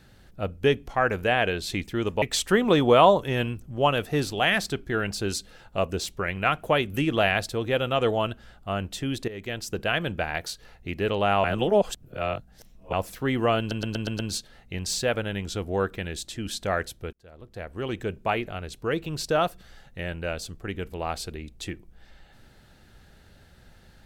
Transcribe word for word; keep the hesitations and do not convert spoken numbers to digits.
A big part of that is he threw the ball extremely well in one of his last appearances of the spring. Not quite the last. He'll get another one on Tuesday against the Diamondbacks. He did allow a little, uh, well, three runs in seven innings of work in his two starts, but uh, looked to have really good bite on his breaking stuff and uh, some pretty good velocity, too.